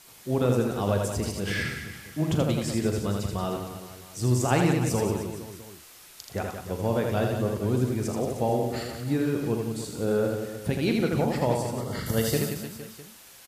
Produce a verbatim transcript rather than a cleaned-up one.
oder sind arbeitstechnisch unterwegs, wie das manchmal so sein soll. Ja, bevor wir gleich über größeriges Aufbauspiel und äh, vergebene Torchancen sprechen,